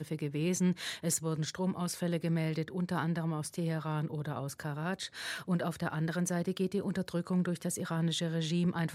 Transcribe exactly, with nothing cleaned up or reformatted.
gewesen. Es wurden Stromausfälle gemeldet, unter anderem aus Teheran oder aus Karaj. Und auf der anderen Seite geht die Unterdrückung durch das iranische Regime einfach